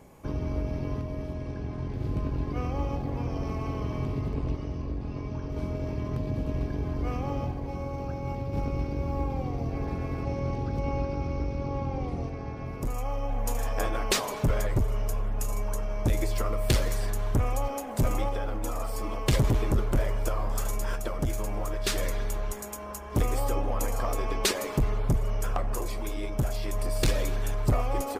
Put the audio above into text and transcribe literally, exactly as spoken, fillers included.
Call it a day. Approach me, ain't got shit to say. Talking to